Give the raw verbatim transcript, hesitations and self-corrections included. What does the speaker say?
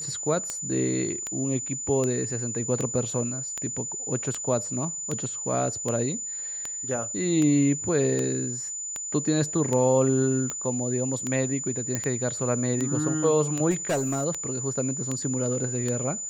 squads de un equipo de sesenta y cuatro personas, tipo ocho squads, ¿no? Ocho squads por ahí. Ya. Y pues tú tienes tu rol como, digamos, médico y te tienes que dedicar solo a médicos. Son Mm, juegos muy calmados porque justamente son simuladores de guerra.